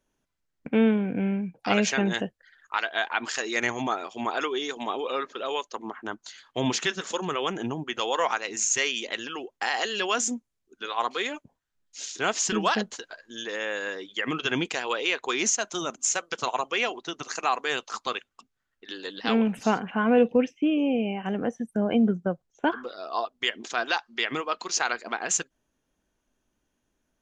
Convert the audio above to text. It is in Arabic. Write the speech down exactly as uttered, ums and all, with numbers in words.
امم أمم. ايوه علشان فهمتك. على عم خ- يعني هم هم قالوا ايه، هم قالوا في الاول طب ما احنا، هو مشكله الفورمولا واحد انهم بيدوروا على ازاي يقللوا اقل وزن للعربيه، في نفس بالظبط. الوقت ل- يعملوا ديناميكا هوائيه كويسه تقدر تثبت العربيه وتقدر تخلي العربيه تخترق ال- الهواء. امم ف... فعملوا كرسي على مقاس السواقين بالظبط ب- صح؟ آه، بيع- فلا بيعملوا بقى كرسي على مقاس